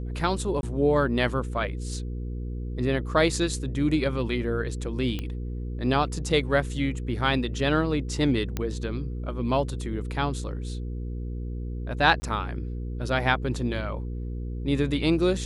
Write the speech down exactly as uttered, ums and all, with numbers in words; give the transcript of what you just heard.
A council of war never fights, and in a crisis the duty of a leader is to lead, and not to take refuge behind the generally timid wisdom of a multitude of counselors. At that time, as I happen to know, neither the English